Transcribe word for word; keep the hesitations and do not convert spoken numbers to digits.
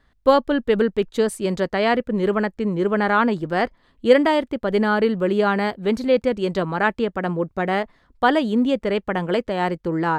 Purple pebble pictures என்ற தயாரிப்பு நிறுவனத்தின் நிறுவனரான இவர், இரண்டாயிரத்தி பதினாறில் வெளியான வென்டிலேட்டர் என்ற மராட்டிய படம் உட்பட பல இந்திய திரைப்படங்களைத் தயாரித்துள்ளார்.